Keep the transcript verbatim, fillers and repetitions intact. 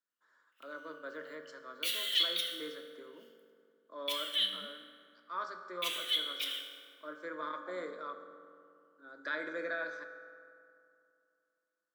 अगर आपका बजट है अच्छा खासा तो फ़्लाइट ले सकते हो और अ, आ सकते हो आप अच्छा खासा और फिर वहाँ पे आप अ, गाइड वगैरह